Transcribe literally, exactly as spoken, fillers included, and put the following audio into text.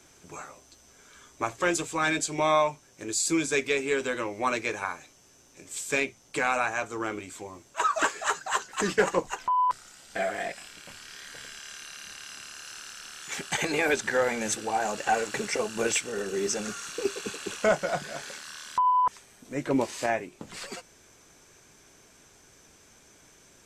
world. My friends are flying in tomorrow, and as soon as they get here, they're going to want to get high. And thank God I have the remedy for them. Yo. Alright. I knew I was growing this wild, out-of-control bush for a reason. Make him a fatty.